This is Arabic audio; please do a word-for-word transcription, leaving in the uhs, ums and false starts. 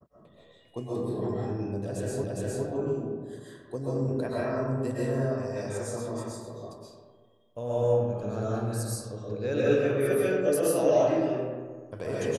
كنت كنت بروح المدرسة المدرسة كله كله كان عندنا آه، حصة حاسبات. اه، احنا كان عندنا حصة حاسبات اللي هي اللي بيبقى فيها المدرسة العريضة دي. ما بقتش